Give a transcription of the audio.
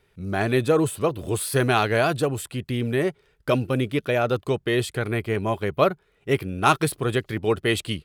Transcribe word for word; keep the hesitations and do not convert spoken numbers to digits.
Manager اس وقت غصے میں آ گیا جب اس کی ٹیم نے کمپنی کی قیادت کو پیش کرنے کے موقع پر ایک ناقص پروجیکٹ رپورٹ پیش کی۔